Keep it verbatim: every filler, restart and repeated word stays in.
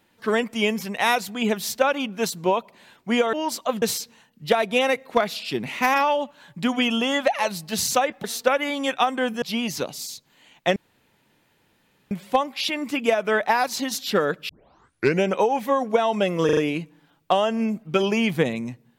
Corinthians, and as we have studied this book, we are full of this gigantic question. How do we live as disciples, studying it under the Jesus, and function together as His church in an overwhelmingly unbelieving